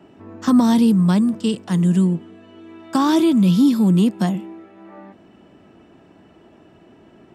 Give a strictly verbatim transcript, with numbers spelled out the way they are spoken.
हमारे मन के अनुरूप कार्य नहीं होने पर